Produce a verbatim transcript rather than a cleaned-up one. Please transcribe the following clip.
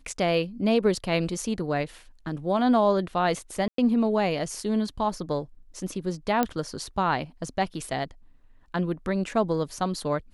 Next day, neighbors came to see the waif, and one and all advised sending him away as soon as possible, since he was doubtless a spy, as Becky said, and would bring trouble of some sort.